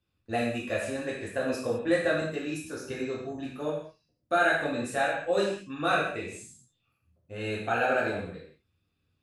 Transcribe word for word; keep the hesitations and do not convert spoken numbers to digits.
la indicación de que estamos completamente listos, querido público, para comenzar hoy martes. Eh, palabra de hombre.